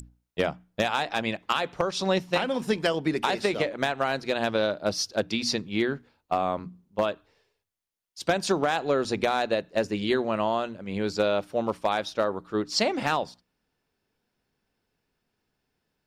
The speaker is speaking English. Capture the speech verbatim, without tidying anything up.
Yeah. Yeah. I, I mean, I personally think. I don't think that will be the case. I think though. Matt Ryan's going to have a, a, a decent year. Um, but Spencer Rattler is a guy that, as the year went on, I mean, he was a former five-star recruit. Sam Howell's